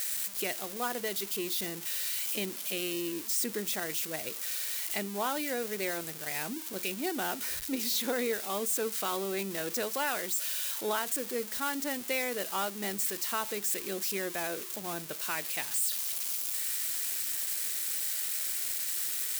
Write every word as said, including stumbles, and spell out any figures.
get a lot of education in a supercharged way. And while you're over there on the gram, looking him up, be sure you're also following No Till Flowers. Lots of good content there that augments the topics that you'll hear about on the podcast.